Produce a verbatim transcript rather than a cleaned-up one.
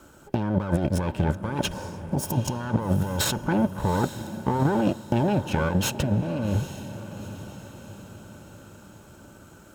and by the executive branch. It's the job of the Supreme Court, or really any judge, to be